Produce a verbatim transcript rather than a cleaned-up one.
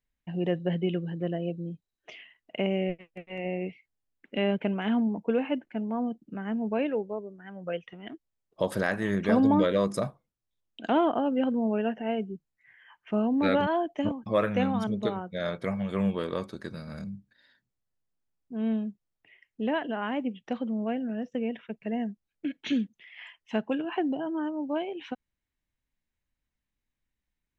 هو ده اتبهدلوا بهدلة يا ابني. آه آه آه، كان معاهم كل واحد، كان ماما معاه موبايل وبابا معاه موبايل، تمام. هو في العادي بياخدوا فهم موبايلات صح؟ اه اه بياخدوا موبايلات عادي. فهم ده بقى تاهوا حوار ان تاهوا الناس عن ممكن بعض. آه، تروح من غير موبايلات وكده. مم. لا لا عادي بتاخد موبايل، انا لسه جايلك في الكلام. فكل واحد بقى معاه موبايل.